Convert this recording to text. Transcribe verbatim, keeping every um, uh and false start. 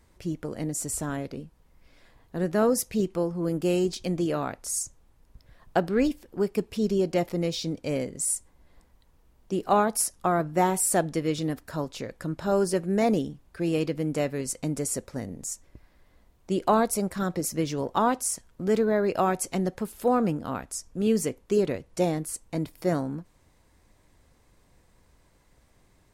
people in a society are those people who engage in the arts. A brief Wikipedia definition is, the arts are a vast subdivision of culture composed of many creative endeavors and disciplines. The arts encompass visual arts, literary arts, and the performing arts, music, theater, dance, and film.